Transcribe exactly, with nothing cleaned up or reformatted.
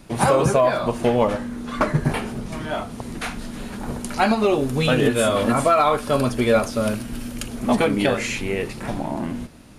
so soft before. Oh yeah. I'm a little weenie though. How about I would film once we get outside? Oh, couldn't kill shit. Come on.